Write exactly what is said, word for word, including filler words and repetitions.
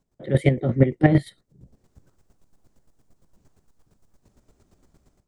cuatrocientos mil pesos.